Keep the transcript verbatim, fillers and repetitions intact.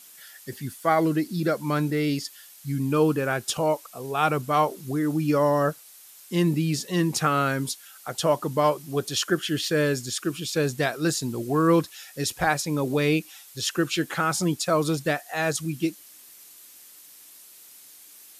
If you follow the Eat Up Mondays, you know that I talk a lot about where we are in these end times. I talk about what the scripture says. The scripture says that, listen, the world is passing away. The scripture constantly tells us that as we get